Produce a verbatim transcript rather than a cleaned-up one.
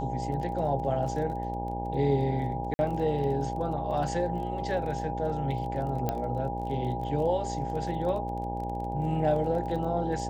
suficiente como para hacer eh, grandes, bueno, hacer muchas recetas mexicanas. La verdad que yo, si fuese yo, la verdad que no les